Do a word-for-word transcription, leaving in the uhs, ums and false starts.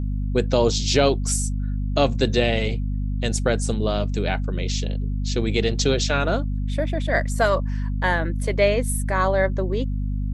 with those jokes of the day and spread some love through affirmation. Should we get into it, Shauna? Sure, sure, sure. So um, today's Scholar of the Week